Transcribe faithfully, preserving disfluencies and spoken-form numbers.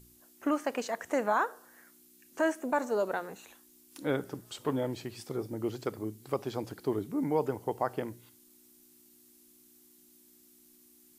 plus jakieś aktywa, to jest bardzo dobra myśl. To przypomniała mi się historia z mojego życia, to był dwa tysiące któryś. Byłem młodym chłopakiem.